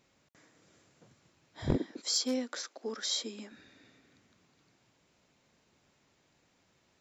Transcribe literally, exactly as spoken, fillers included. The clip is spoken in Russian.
все экскурсии